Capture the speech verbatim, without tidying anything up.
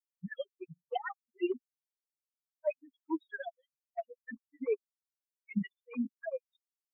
knows exactly like this poster of it, and it's sitting in the same place